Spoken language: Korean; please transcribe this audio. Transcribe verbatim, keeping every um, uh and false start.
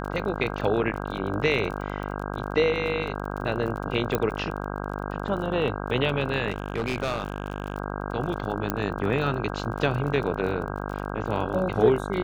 태국의 겨울인데 이때 나는 개인적으로 추, 추천을 해. 왜냐면은 여기가 너무 더우면은 여행하는 게 진짜 힘들거든. 그래서 어, 겨울 그렇지.